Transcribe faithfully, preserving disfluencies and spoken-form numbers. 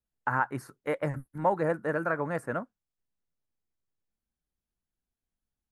Ajá, y su- e- Smoke es el- era el dragón ese, ¿no?